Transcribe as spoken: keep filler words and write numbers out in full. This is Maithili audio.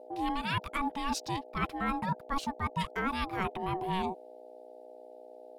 घिमिरेट अंत्येष्टि काठमांडूक पशुपति आर्य घाट में भेल।